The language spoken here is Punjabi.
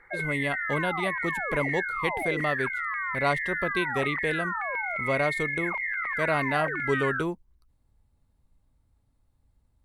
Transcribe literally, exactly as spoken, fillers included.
ਰਿਲੀਜ਼ ਹੋਈਆਂ ਉਨ੍ਹਾਂ ਦੀਆਂ ਕੁਝ ਪ੍ਰਮੁੱਖ ਹਿੱਟ ਫਿਲਮਾਂ ਵਿੱਚ ਰਾਸ਼ਟਰਪਤੀ ਗਰੀ ਪੇਲਮ, ਵਰਾਸੁਡੂ, ਘਰਾਨਾ ਬੁਲੋਡੂ